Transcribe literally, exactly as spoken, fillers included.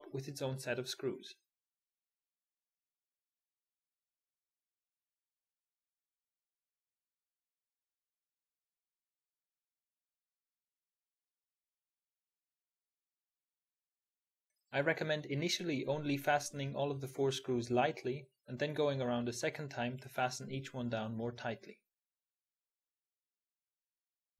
with its own set of screws. I recommend initially only fastening all of the four screws lightly and then going around a second time to fasten each one down more tightly.